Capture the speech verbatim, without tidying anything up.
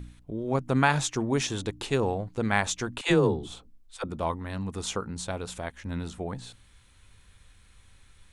What the master wishes to kill, the master kills, said the Dog Man with a certain satisfaction in his voice.